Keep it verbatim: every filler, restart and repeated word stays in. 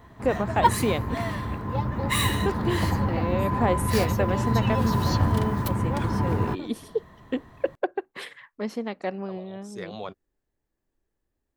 เกิดมาขายเสียงเออขายเสียงแต่ไม่ใช่นักการเมืองนะเออขายเสียงเฉยๆไม่ใช่นักการเมืองเสียงหมด